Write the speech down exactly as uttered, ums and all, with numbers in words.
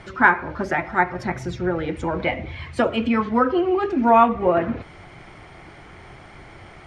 crackle because that crackle text is really absorbed in. So if you're working with raw wood,